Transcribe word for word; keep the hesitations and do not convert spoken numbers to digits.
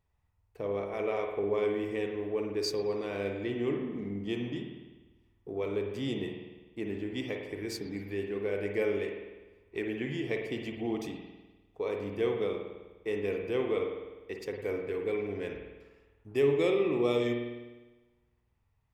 tawa ala ko wawi hen wonde so wona leñol gendi walla diine ina jogii hakke resodirde e jogade galle eɓe jogii hakkeji gooti ko adi dewgal e nder dewgal e caggal dewgal mumen. Dewgal wawi